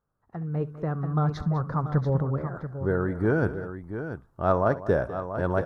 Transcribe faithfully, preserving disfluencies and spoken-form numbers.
and make them much more comfortable to wear. Very good. Very good. I like that. I like and like